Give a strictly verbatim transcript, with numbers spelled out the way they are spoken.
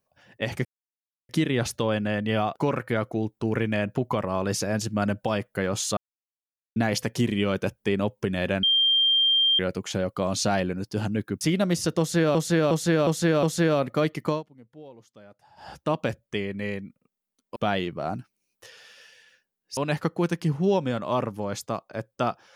ehkä kirjastoineen ja korkeakulttuurineen Pukaraa oli se ensimmäinen paikka, jossa näistä kirjoitettiin oppineiden kirjoituksia, joka on säilynyt yhä nyky. Siinä missä tosiaan, tosiaan, tosiaan, tosiaan, tosiaan kaikki kaupungin puolustajat tapettiin, niin päivään. Se on ehkä kuitenkin huomion arvoista, että